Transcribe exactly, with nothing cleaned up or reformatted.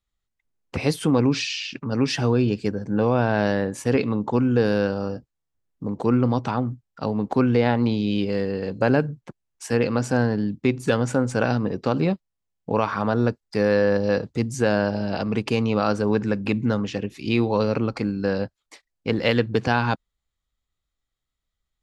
تحسه ملوش ملوش هوية كده، اللي هو سارق من كل من كل مطعم، أو من كل يعني آه، بلد. سارق مثلا البيتزا، مثلا سرقها من إيطاليا، وراح عمل لك آه، بيتزا أمريكاني بقى، زود لك جبنة مش عارف إيه، وغير لك ال- القالب بتاعها.